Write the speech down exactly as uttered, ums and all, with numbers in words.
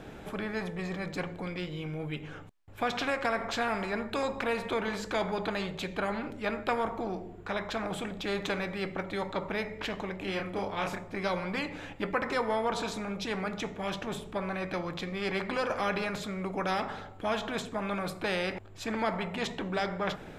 Release business జరుపుకుంది ఈ movie. First day collection ఎంతో క్రేజ్తో release కాబోతున్న ఈ చిత్రం ఎంతవరకు కలెక్షన్ వసూలు చేయొచ్చు అనేది ప్రతి ఒక్క ప్రేక్షకులకి ఎంతో ఆసక్తిగా ఉంది. ఇప్పటికే ఓవర్సీస్ నుంచి మంచి పాజిటివ్ స్పందన అయితే వచ్చింది. రెగ్యులర్ ఆడియన్స్ నుండి కూడా పాజిటివ్ స్పందన వస్తే సినిమా బిగ్గెస్ట్ బ్లాక్ బస్టర్